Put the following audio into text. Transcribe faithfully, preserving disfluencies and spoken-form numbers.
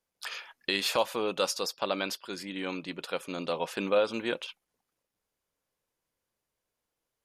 Ich hoffe, dass das Parlamentspräsidium die Betreffenden darauf hinweisen wird.